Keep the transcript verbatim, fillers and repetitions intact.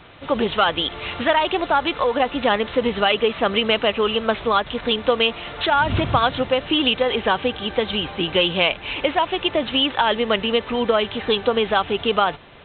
को भिजवा दी। जराये के मुताबिक ओगरा की जानिब से भिजवाई गई समरी में पेट्रोलियम मसनूआत की कीमतों में चार से पाँच रुपए फी लीटर इजाफे की तजवीज़ दी गई है। इजाफे की तजवीज़ आलमी मंडी में क्रूड ऑयल की कीमतों में इजाफे के बाद